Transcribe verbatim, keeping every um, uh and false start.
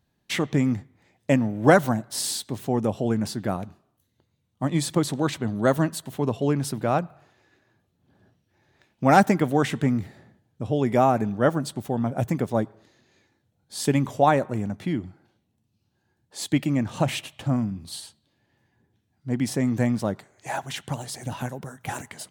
worshiping in reverence before the holiness of God. Aren't you supposed to worship in reverence before the holiness of God? When I think of worshiping the holy God in reverence before him, I think of like sitting quietly in a pew, speaking in hushed tones, maybe saying things like, yeah, we should probably say the Heidelberg Catechism.